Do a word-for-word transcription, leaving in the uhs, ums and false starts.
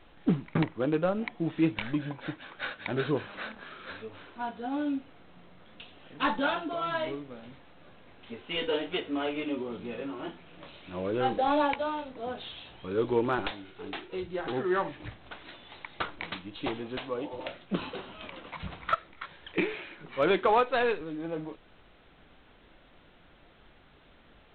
When they're done, who face big big and the show. I done. I done, boy. You see it done, it's my universe, you know, eh? No, I done, I done, gosh. Well, you go, man. And, and, hey, yeah, oh. Hurry up. Did you change it, boy? Well, come outside.